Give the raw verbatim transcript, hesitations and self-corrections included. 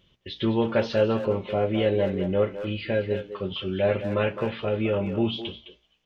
Estuvo casado con Fabia, la menor hija del consular Marco Fabio Augusto.